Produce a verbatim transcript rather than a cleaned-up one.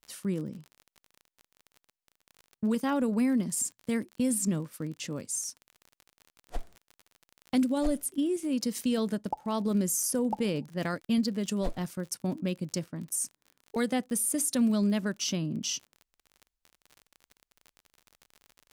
freely. Without awareness, there is no free choice. And while it's easy to feel that the problem is so big that our individual efforts won't make a difference, or that the system will never change,